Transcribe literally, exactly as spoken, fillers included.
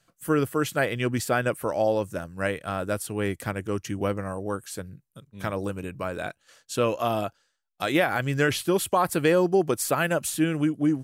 for the first night and you'll be signed up for all of them, right? Uh, that's the way kind of GoToWebinar works, and mm. kind of limited by that. So, uh, uh, yeah, I mean, there's still spots available, but sign up soon. We we